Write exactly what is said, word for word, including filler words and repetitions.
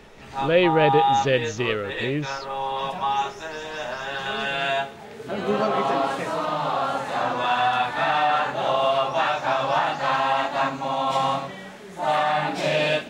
Lay red at Z zero, please.